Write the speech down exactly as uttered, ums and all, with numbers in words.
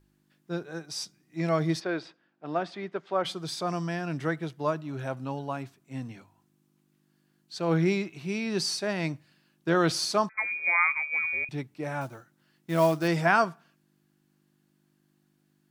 The, you know, he says, unless you eat the flesh of the Son of Man and drink his blood, you have no life in you. So he he is saying there is something to gather. You know, they have